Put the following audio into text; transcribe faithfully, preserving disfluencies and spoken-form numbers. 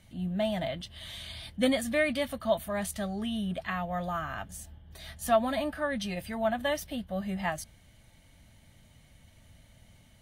you manage, then it's very difficult for us to lead our lives. So I want to encourage you, if you're one of those people who has